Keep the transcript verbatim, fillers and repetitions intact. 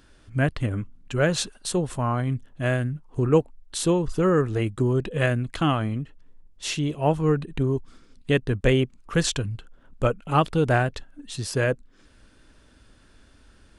met him, dressed so fine and who looked so thoroughly good and kind, she offered to get the babe christened. But after that, she said,